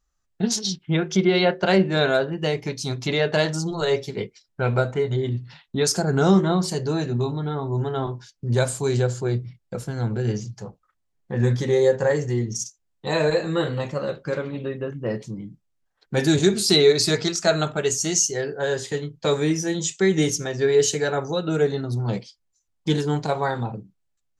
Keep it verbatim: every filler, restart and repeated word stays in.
Eu queria ir atrás, mano, olha a ideia que eu tinha. Eu queria ir atrás dos moleques, velho, pra bater nele. E os caras, não, não, você é doido, vamos não, vamos não. Já foi, já foi. Eu falei, não, beleza, então. Mas eu queria ir atrás deles. É, é, mano, naquela época eu era meio doido das ideias também. Mas eu juro pra você, eu- se aqueles caras não aparecessem, é, acho que a gente, talvez a gente perdesse, mas eu ia chegar na voadora ali nos moleques. Porque eles não estavam armados.